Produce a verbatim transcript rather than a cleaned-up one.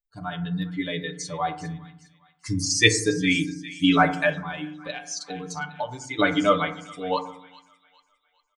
can I manipulate it so I can consistently be like at my best all the time? Obviously, like, you know, like for